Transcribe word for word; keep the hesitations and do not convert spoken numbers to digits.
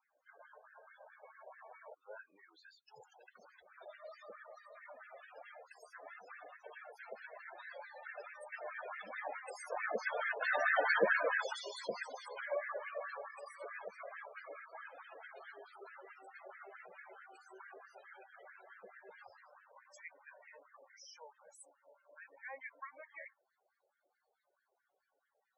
That news is take the head from your shoulders and hang it from the gate.